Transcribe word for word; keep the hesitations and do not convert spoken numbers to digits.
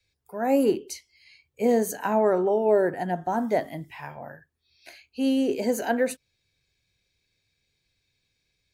Great is our Lord and abundant in power. He, his understanding